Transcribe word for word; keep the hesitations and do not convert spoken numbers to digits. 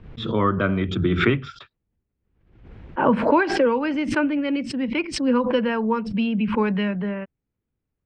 or that need to be fixed? Of course, there always is something that needs to be fixed. We hope that there won't be before the, the